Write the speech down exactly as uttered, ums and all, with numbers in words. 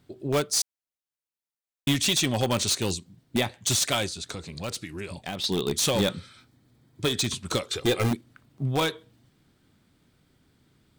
what's you're teaching them a whole bunch of skills, yeah, disguised as cooking. Let's be real. Absolutely. So, yep. but you teach them to cook. So, yep. I mean, what